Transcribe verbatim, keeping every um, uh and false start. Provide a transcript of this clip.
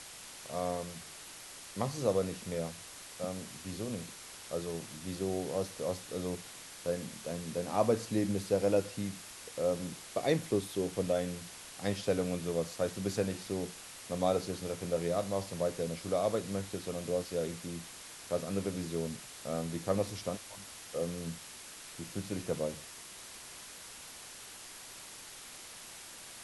Ähm, machst es aber nicht mehr. Ähm, wieso nicht? Also, wieso hast, hast also dein, dein, dein Arbeitsleben ist ja relativ ähm, beeinflusst so von deinen Einstellungen und sowas. Das heißt, du bist ja nicht so normal, dass du jetzt ein Referendariat machst und weiter in der Schule arbeiten möchtest, sondern du hast ja irgendwie ganz andere Visionen. Ähm, wie kam das zustande? Ähm, wie fühlst du dich dabei?